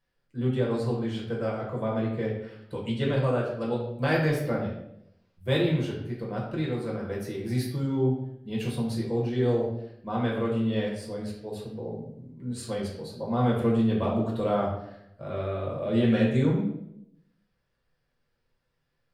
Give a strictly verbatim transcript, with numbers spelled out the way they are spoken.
ľudia rozhodli, že teda ako v Amerike to ideme hľadať, lebo na jednej strane verím, že tieto nadprirodzené veci existujú, niečo som si odžil, máme v rodine svojím spôsobom, svojím spôsobom, máme v rodine babu, ktorá uh, je médium.